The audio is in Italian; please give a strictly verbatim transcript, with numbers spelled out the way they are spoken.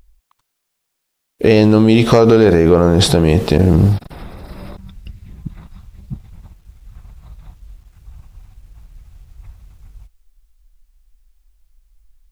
E non mi ricordo le regole, onestamente.